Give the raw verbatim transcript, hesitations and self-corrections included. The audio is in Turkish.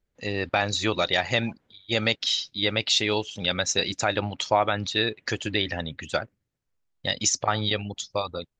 e, benziyorlar ya. Hem yemek yemek şey olsun ya, mesela İtalya mutfağı bence kötü değil, hani güzel. Yani İspanya mutfağı da.